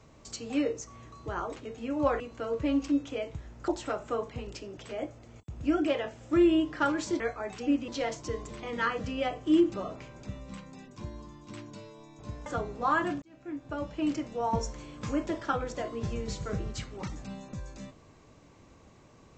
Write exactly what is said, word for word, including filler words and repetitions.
to use? Well, if you order a faux painting kit, Ultra Faux Painting Kit, you'll get a free color sitter or D V D suggestions and idea ebook. There's a lot of different faux painted walls with the colors that we use for each one.